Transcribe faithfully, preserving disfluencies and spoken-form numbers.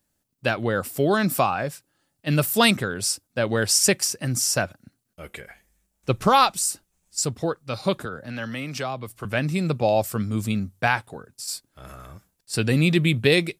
that wear four and five, and the flankers that wear six and seven. Okay. The props support the hooker in their main job of preventing the ball from moving backwards. Uh-huh. So they need to be big